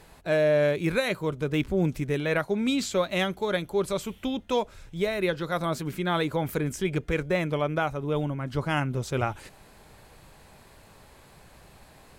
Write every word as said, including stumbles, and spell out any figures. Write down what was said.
Eh, il record dei punti dell'era commisso è ancora in corsa su tutto. Ieri ha giocato una semifinale di Conference League perdendo l'andata due a uno, ma giocandosela